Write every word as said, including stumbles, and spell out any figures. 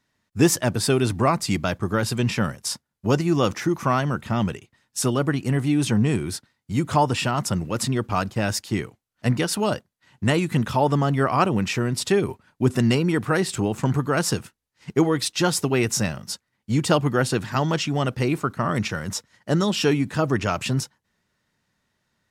This episode is brought to you by Progressive Insurance. Whether you love true crime or comedy, celebrity interviews or news, you call the shots on what's in your podcast queue. And guess what? Now you can call them on your auto insurance too with the Name Your Price tool from Progressive. It works just the way it sounds. You tell Progressive how much you want to pay for car insurance, and they'll show you coverage options.